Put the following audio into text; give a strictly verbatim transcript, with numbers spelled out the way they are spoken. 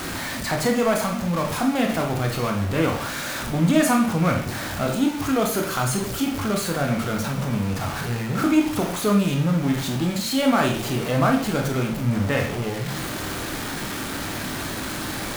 자체 개발 상품으로 판매했다고 밝혀왔는데요. 문제의 상품은 E 플러스 가습 P 플러스라는 그런 상품입니다. 예. 흡입 독성이 있는 물질인 씨 엠 아이 티, 엠 아이 티가 들어있는데 예.